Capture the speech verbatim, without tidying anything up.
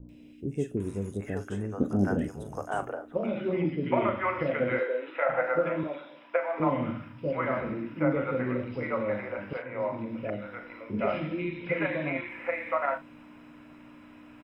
és a közigazgatási munka ábrázol. Vannak jól működő szervezetek, de vannak olyan szervezetek, hogy újra kell éleszteni a nemzeti munkát. tizenkét helyi tanács